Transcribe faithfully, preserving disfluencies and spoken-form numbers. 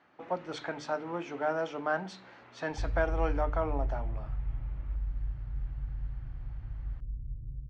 No pot descansar dues jugades o mans sense perdre el lloc en la taula.